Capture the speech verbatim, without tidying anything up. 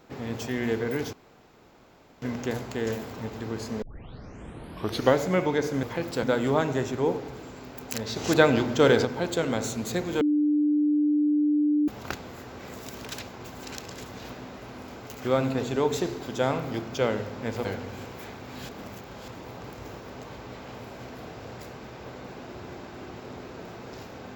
주일 예배를 주님께 함께 드리고 있습니다. 말씀을 보겠습니다. 팔 절 요한계시록 십구 장 육 절에서 팔 절 말씀 세 구절. 요한계시록 십구 장 육 절에서